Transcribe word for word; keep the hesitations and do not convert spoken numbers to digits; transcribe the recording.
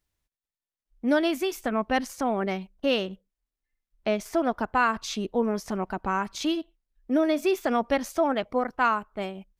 Non esistono persone che eh, sono capaci o non sono capaci, non esistono persone portate